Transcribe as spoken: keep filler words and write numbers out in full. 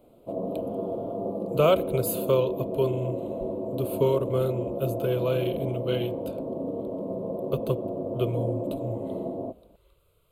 Darkness fell upon the four men as they lay in wait atop the mountain.